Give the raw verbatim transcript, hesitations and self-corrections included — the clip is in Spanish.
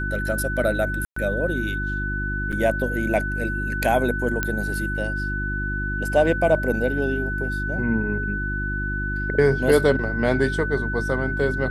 te alcanza para el amplificador y, y ya to, y la, el, el cable, pues, lo que necesitas. Está bien para aprender, yo digo, pues, ¿no? Mm. Sí, no fíjate, es... me, me han dicho que supuestamente es mejor